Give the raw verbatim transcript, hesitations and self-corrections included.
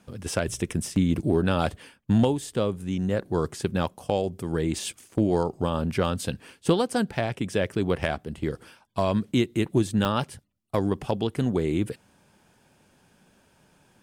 decides to concede or not, most of the networks have now called the race for Ron Johnson. So let's unpack exactly what happened here. Um, it, it was not a Republican wave.